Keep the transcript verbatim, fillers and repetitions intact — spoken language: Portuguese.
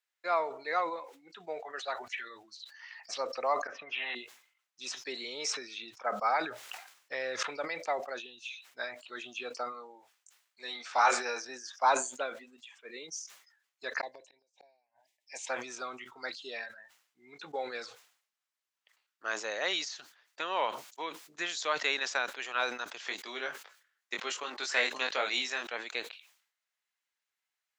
Legal, legal, muito bom conversar contigo, Augusto. Essa troca assim, de, de experiências de trabalho é fundamental para a gente, né? Que hoje em dia está em fases, às vezes, fases da vida diferentes e acaba tendo essa, essa visão de como é que é, né? Muito bom mesmo. Mas é, é isso. Então, ó, vou, desejo sorte aí nessa tua jornada na prefeitura. Depois, quando tu sair, tu me atualiza pra ver o que é que